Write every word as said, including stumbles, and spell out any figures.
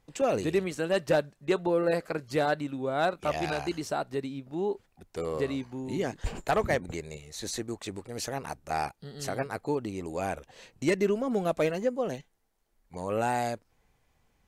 Kecuali. Jadi misalnya jad, dia boleh kerja di luar, ya. Tapi nanti di saat jadi ibu, betul. Jadi ibu. Iya. Taruh kayak begini, sesibuk-sibuknya misalkan Atta, mm -mm. misalkan aku di luar, dia di rumah mau ngapain aja boleh, mau live,